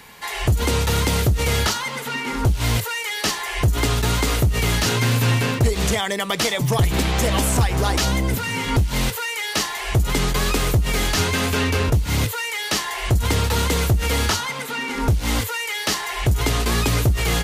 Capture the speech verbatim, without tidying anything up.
Been down and I'ma get it right. Dead on sight like